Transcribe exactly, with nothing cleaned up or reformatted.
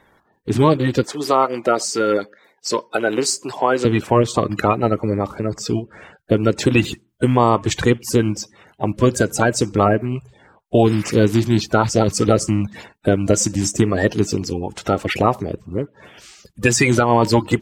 Jetzt muss man natürlich dazu sagen, dass äh, so Analystenhäuser wie Forrester und Gartner, da kommen wir nachher noch zu, ähm, natürlich immer bestrebt sind, am Puls der Zeit zu bleiben und äh, sich nicht nachsagen zu lassen, ähm, dass sie dieses Thema Headless und so total verschlafen hätten. Ne? Deswegen sagen wir mal so, gibt